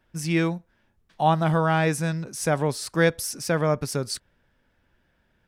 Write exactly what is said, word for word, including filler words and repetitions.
you on the horizon, several scripts, several episodes.